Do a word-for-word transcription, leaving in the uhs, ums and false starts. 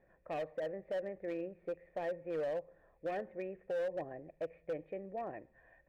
Call seven seven three, six five zero, one three four one, extension one.